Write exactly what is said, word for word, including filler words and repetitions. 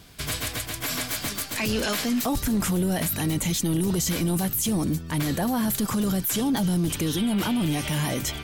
Are you open? OpenColor ist eine technologische Innovation. Eine dauerhafte Koloration, aber mit geringem Ammoniakgehalt.